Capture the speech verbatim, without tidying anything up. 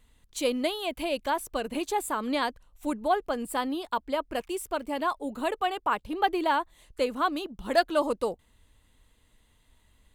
चेन्नई येथे एका स्पर्धेच्या सामन्यात फुटबॉल पंचांनी आपल्या प्रतिस्पर्ध्यांना उघडपणे पाठिंबा दिला तेव्हा मी भडकलो होतो.